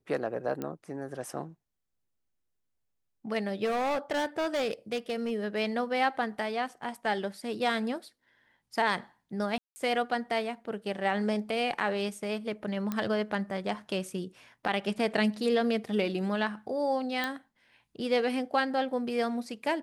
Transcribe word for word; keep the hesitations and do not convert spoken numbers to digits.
Que la verdad, ¿no? Tienes razón. Bueno, yo trato de, de que mi bebé no vea pantallas hasta los seis años. O sea, no es cero pantallas porque realmente a veces le ponemos algo de pantallas que sí, para que esté tranquilo mientras le limo las uñas y de vez en cuando algún video musical.